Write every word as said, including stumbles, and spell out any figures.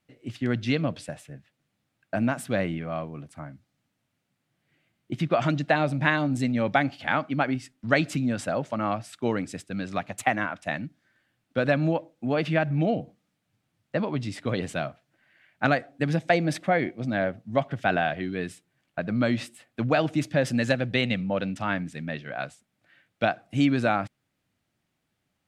if you're a gym obsessive, and that's where you are all the time. If you've got one hundred thousand pounds in your bank account, you might be rating yourself on our scoring system as like a ten out of ten. But then what, what if you had more? Then what would you score yourself? And like there was a famous quote, wasn't there, of Rockefeller, who was like the most, the wealthiest person there's ever been in modern times, they measure it as. But he was asked,